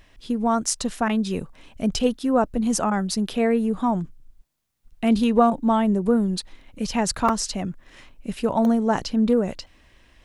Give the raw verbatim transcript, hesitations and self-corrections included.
He wants to find you and take you up in his arms and carry you home. And he won't mind the wounds it has cost him, if you'll only let him do it.